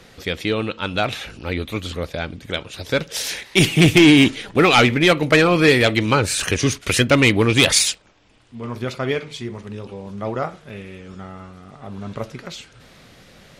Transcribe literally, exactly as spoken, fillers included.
Asociación Andar, no hay otros, desgraciadamente, que vamos a hacer. Y bueno, habéis venido acompañado de, de alguien más. Jesús, preséntame y buenos días. Buenos días, Javier. Sí, hemos venido con Laura, eh, una alumna en prácticas.